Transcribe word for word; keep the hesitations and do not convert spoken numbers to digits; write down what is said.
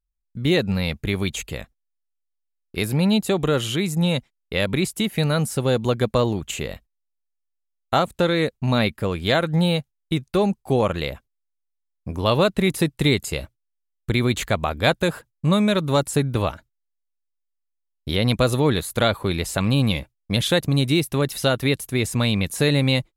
Бедные привычки. Изменить образ жизни и обрести финансовое благополучие. Авторы Майкл Ярдни и Том Корли. Глава тридцать третья. Привычка богатых, номер двадцать два. Я не позволю страху или сомнению мешать мне действовать в соответствии с моими целями